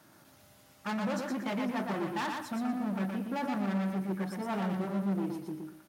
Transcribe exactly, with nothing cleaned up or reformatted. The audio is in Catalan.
Ambdós criteris de qualitat són incompatibles amb la massificació de l'entorn turístic.